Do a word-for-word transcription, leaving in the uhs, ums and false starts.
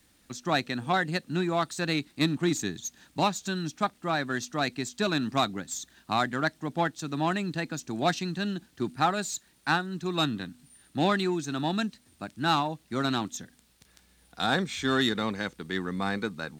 Strike in hard-hit New York City increases. Boston's truck drivers' strike is still in progress. Our direct reports of the morning take us to Washington, to Paris, and to London. More news in a moment, but now your announcer. I'm sure you don't have to be reminded that